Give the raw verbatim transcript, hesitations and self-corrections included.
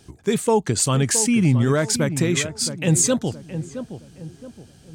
They focus on exceeding your expectations and simple.